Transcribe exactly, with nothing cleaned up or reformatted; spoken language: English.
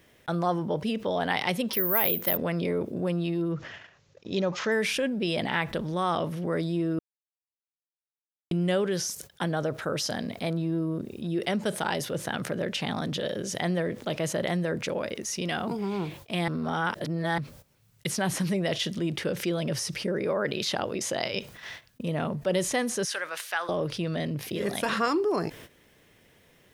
unlovable people. And I, I think you're right that when you when you you know, prayer should be an act of love where you notice another person and you you empathize with them for their challenges and their, like I said, and their joys, you know. Mm-hmm. And uh, not, it's not something that should lead to a feeling of superiority, shall we say, you know, but it sends a sort of a fellow human feeling. It's a humbling.